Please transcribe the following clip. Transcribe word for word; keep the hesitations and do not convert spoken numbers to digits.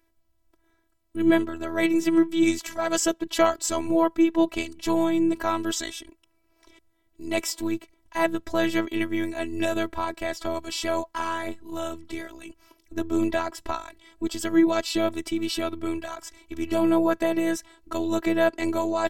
Remember, the ratings and reviews drive us up the chart so more people can join the conversation. Next week, I have the pleasure of interviewing another podcast host of a show I love dearly, The Boondocks Pod, which is a rewatch show of the T V show The Boondocks. If you don't know what that is, go look it up and go watch